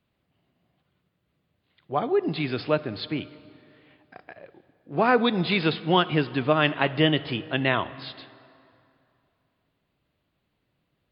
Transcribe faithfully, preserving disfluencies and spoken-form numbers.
Why wouldn't Jesus let them speak? Why wouldn't Jesus want his divine identity announced?